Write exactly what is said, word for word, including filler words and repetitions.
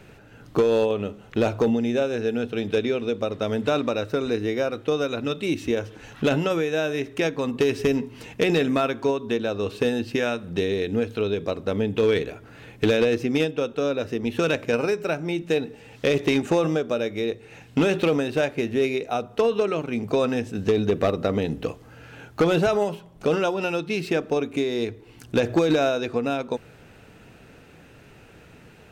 con las comunidades de nuestro interior departamental para hacerles llegar todas las noticias, las novedades que acontecen en el marco de la docencia de nuestro departamento Vera. El agradecimiento a todas las emisoras que retransmiten este informe para que nuestro mensaje llegue a todos los rincones del departamento. Comenzamos con una buena noticia porque la Escuela de Jornada